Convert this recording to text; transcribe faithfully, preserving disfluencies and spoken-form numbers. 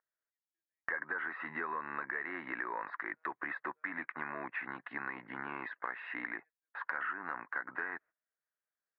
Когда же сидел он на горе Елеонской, то приступили к нему ученики наедине и спросили: «Скажи нам, когда это